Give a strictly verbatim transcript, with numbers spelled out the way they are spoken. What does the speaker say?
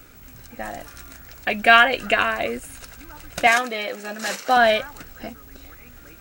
I got it. I got it, guys. Found it. It was under my butt. Okay.